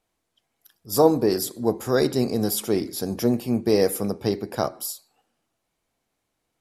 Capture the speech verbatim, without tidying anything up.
Zombies were parading in the streets and drinking beer from the paper cups.